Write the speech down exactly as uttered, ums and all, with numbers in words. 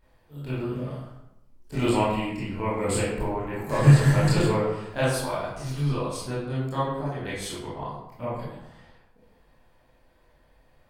Det lyder, det lyder som om, de, de hugger os ind på Nico Collins. Det tror jeg. Ja, det tror jeg. Det lyder også lidt. Nico Collins har det ikke super meget. Okay.